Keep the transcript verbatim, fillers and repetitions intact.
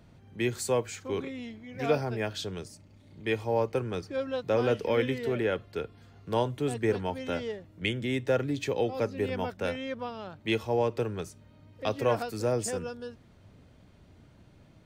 Behisob shukr. Juda ham yaxshimiz. Bexavotirmiz. Davlat oylik to'layapti. Non-tuz bermoqda. Menga yetarlicha ovqat bermoqda. Bexavotirmiz. Atrof tuzalsin.